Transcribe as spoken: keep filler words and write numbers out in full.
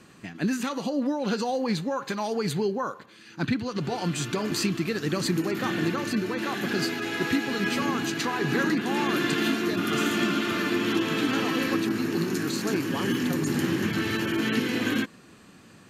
him. And this is how the whole world has always worked and always will work. And people at the bottom just don't seem to get it. They don't seem to wake up. And they don't seem to wake up because the people in charge try very hard to keep them asleep. If you had a whole bunch of people who were your slave, why would you tell them to do it?